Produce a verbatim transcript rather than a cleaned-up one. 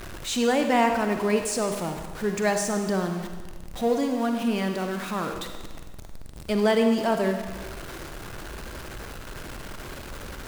She lay back on a great sofa, her dress undone, holding one hand on her heart, and letting the other